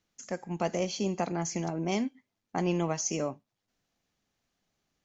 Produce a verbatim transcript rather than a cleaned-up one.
que competeixi internacionalment en innovació.